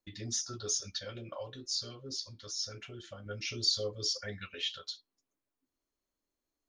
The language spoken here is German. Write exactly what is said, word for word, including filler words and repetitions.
die Dienste des internen Audit Service und des Central Financial Service eingerichtet.